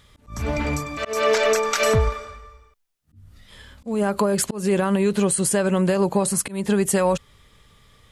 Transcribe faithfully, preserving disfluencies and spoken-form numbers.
U jakoj eksploziji rano jutros u severnom delu Kosovske Mitrovice